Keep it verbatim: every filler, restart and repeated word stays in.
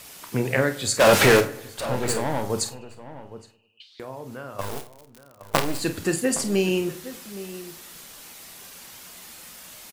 I mean, Eric just got up here, told us all what's told us all what's we all know. Oh, so does this mean? Does this mean?